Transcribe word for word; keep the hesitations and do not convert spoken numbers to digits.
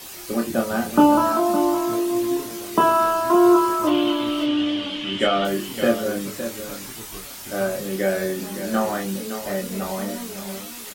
Coba kita nggak guys seven seven uh guys nine and nine